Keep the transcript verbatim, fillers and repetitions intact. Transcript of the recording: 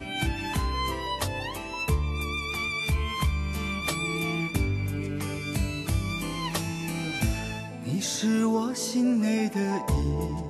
你是我心内的一